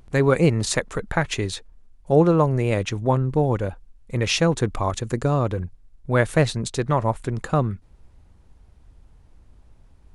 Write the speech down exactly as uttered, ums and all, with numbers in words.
They were in separate patches, all along the edge of one border, in a sheltered part of the garden, where pheasants did not often come.